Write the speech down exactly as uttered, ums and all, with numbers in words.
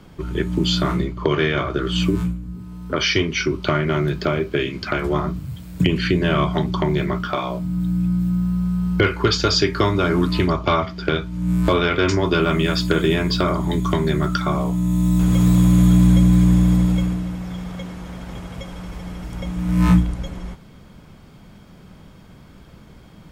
e Busan in Corea del Sud, a Hsinchu, Tainan e Taipei in Taiwan, infine a Hong Kong e Macao. Per questa seconda e ultima parte parleremo della mia esperienza a Hong Kong e Macao.